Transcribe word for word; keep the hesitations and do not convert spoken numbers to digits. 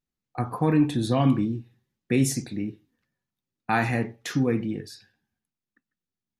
according to Zombie, basically, I had two ideas.